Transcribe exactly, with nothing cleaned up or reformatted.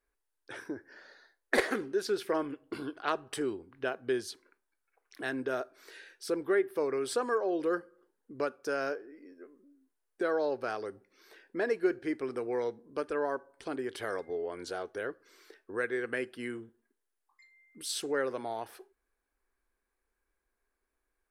This is from obtu dot biz, and uh, some great photos. Some are older, but uh, they're all valid. Many good people in the world, but there are plenty of terrible ones out there, ready to make you swear them off.